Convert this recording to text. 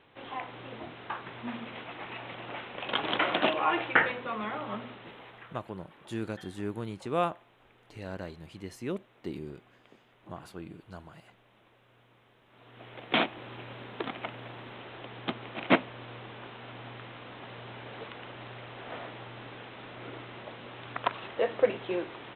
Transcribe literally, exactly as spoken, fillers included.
まあこのじゅうがつじゅうごにちは手洗いの日ですよっていう、まあそういう名前。That's pretty cute.